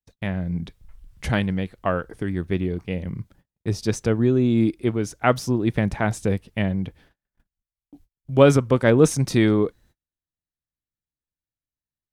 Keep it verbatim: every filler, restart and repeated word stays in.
and trying to make art through your video game is just a really, it was absolutely fantastic, and was a book I listened to